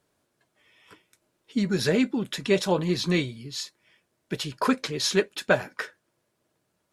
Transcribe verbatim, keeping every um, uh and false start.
He was able to get on his knees, but he quickly slipped back.